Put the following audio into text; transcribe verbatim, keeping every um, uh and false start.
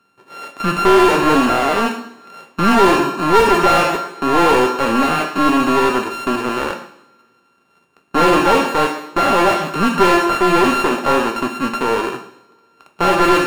people of your mind, you will look at God's word and not even be able to see Him there. When it makes us, God let you go creation over to futility. Father,